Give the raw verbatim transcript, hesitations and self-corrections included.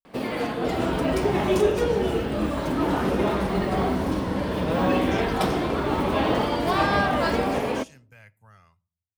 Background.